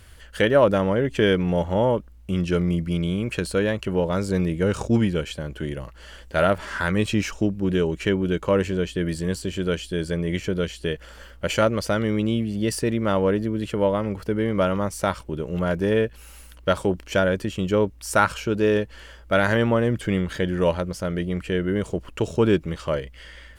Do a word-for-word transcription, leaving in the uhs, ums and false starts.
خیلی آدمایی رو که ماها اینجا میبینیم کسایی هستن که واقعا زندگی‌های خوبی داشتن تو ایران. طرف همه چیش خوب بوده، اوکی بوده، کارشو داشته، بیزینسشو داشته، زندگیشو داشته و شاید مثلا میبینی یه سری مواردی بوده که واقعا میگفته ببین برای من سخت بوده، اومده و خب شرایطش اینجا سخت شده. برای همین ما نمیتونیم خیلی راحت مثلا بگیم که ببین خب تو خودت میخوای